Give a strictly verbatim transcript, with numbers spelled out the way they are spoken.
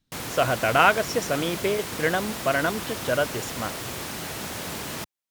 सः तडागस्य समीपे तृणं पर्णं च चरति स्म।